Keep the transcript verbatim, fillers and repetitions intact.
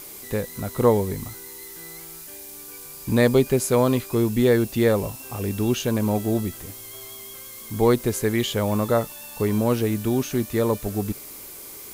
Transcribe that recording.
te na krovovima. Ne bojte se onih koji ubijaju tijelo, ali duše ne mogu ubiti. Bojte se više onoga koji može i dušu i tijelo pogubiti.